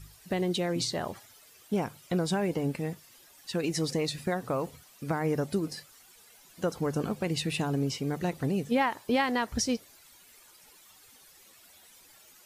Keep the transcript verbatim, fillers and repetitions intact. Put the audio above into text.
Ben en Jerry's zelf. Ja, en dan zou je denken, zoiets als deze verkoop, waar je dat doet, dat hoort dan ook bij die sociale missie, maar blijkbaar niet. Ja, ja nou precies.